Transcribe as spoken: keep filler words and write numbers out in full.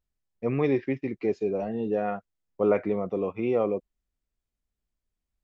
es muy difícil que se dañe ya por la climatología o lo